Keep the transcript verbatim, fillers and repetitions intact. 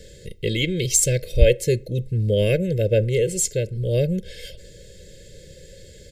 Ihr Lieben, ich sage heute guten Morgen, weil bei mir ist es gerade morgen.